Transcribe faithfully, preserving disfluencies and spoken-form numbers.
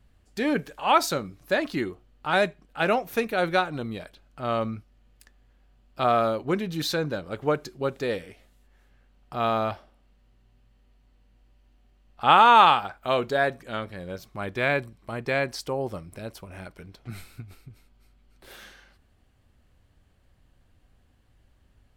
Dude, awesome. Thank you. I I don't think I've gotten them yet. Um, uh, when did you send them? Like what what day? Uh, ah, oh, Dad. Okay, that's my dad. My dad stole them. That's what happened.